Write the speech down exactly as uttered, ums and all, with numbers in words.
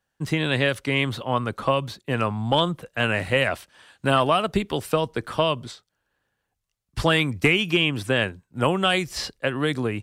seventeen and a half games on the Cubs in a month and a half. Now, a lot of people felt the Cubs playing day games then, no nights at Wrigley,